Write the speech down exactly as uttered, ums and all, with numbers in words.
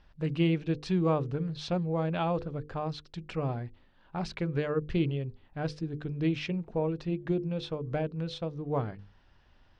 They gave the two of them some wine out of a cask to try, asking their opinion as to the condition, quality, goodness or badness of the wine.